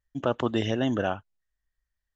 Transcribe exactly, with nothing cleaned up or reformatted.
para poder relembrar.